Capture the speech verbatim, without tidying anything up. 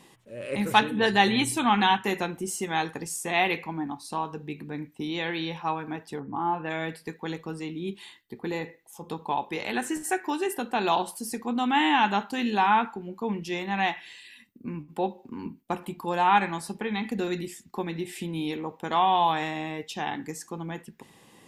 E infatti da, da lì sono nate tantissime altre serie come, non so, The Big Bang Theory, How I Met Your Mother, tutte quelle cose lì, tutte quelle fotocopie. E la stessa cosa è stata Lost, secondo me ha dato in là comunque un genere un po' particolare, non saprei neanche dove dif- come definirlo, però è, cioè, anche secondo me tipo